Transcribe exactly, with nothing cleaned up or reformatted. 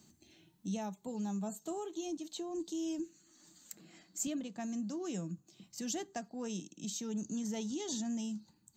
Я в полном восторге, девчонки. Всем рекомендую. Сюжет такой еще не заезженный.